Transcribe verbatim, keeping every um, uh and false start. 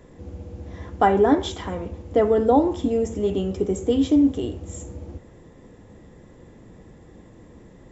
By lunchtime there were long queues leading to the station gates.